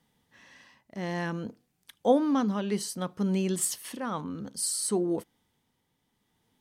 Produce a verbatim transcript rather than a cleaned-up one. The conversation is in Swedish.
Eh, om man har lyssnat på Nils Fram så